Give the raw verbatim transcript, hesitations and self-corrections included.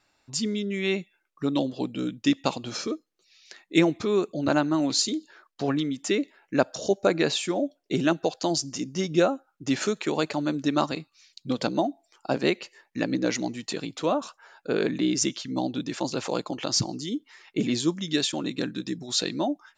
diminuer le nombre de départs de feu, et on peut, on a la main aussi pour limiter la propagation et l'importance des dégâts des feux qui auraient quand même démarré, notamment avec l'aménagement du territoire, euh, les équipements de défense de la forêt contre l'incendie et les obligations légales de débroussaillement